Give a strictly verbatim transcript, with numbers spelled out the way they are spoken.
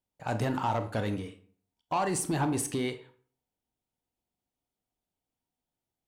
अध्ययन आरंभ करेंगे और इसमें हम इसके